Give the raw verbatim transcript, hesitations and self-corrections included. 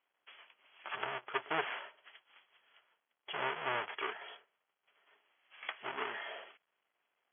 I'll put this giant monster in there.